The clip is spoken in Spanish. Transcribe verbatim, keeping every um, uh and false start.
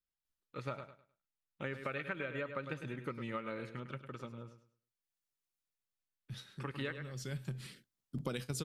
O sea, a mi pareja le daría falta salir conmigo a la vez con otras personas. Porque ya, Bueno, o sea, tu pareja